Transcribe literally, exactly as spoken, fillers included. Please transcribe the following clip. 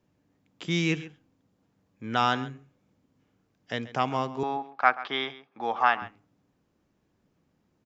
Kheer, Naan and Tamago Kake Gohan